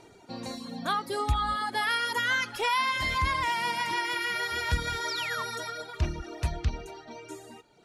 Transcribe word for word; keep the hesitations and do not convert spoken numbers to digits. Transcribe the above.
I'll do all that I can.